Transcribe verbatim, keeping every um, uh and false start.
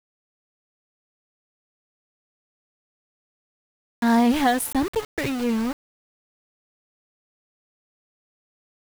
I have something for you.